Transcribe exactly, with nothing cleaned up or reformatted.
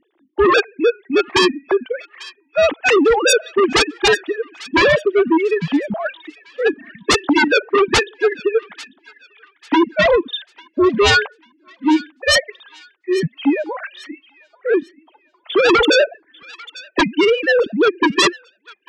Well, let, let, let's say it this way. Uh, I know that presentative, the rest of the in G M R C, that means the presentative, without over respect is G M R C. So that, again, as representative,